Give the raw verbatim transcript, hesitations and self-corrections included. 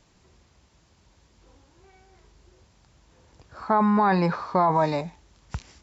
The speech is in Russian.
hammali хавали